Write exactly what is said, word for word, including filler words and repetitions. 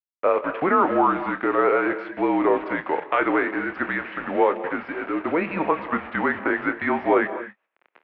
Uh, for Twitter, or is it gonna explode on takeoff? Either way, it's gonna be interesting to watch, because the, the way Elon's been doing things, it feels like